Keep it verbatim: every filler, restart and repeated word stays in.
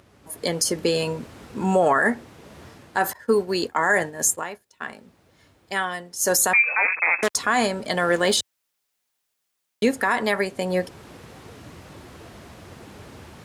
into being more of who we are in this lifetime. And so some time in a relationship, you've gotten everything you